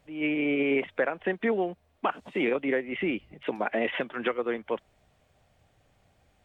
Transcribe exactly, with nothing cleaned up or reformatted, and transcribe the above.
di speranza in più? Ma sì, io direi di sì, insomma è sempre un giocatore importante.